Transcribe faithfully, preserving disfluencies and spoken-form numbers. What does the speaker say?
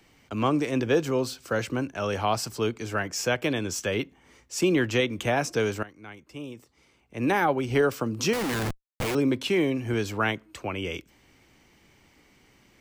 Among the individuals, freshman Ellie Hassefluke is ranked second in the state, senior Jaden Casto is ranked nineteenth, and now we hear from junior Haley McCune, who is ranked twenty-eighth.